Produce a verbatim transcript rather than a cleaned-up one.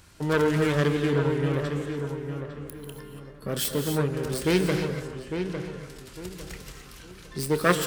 Bunlar oynuyor, her biliyorum oynuyorlar. Karşı takım oynuyor, biz değil de. Bizde kaç